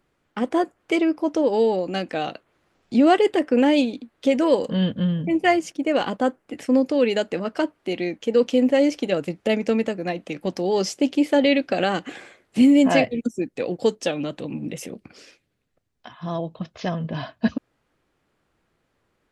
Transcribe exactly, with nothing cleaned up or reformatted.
当たってることをなんか言われたくないけど、うんうん。潜在意識では当たってその通りだって分かってるけど、潜在意識では絶対認めたくないっていうことを指摘されるから、全然違はい。いますって怒っちゃうんだと思うんですよ。ああ、怒っちゃうんだ。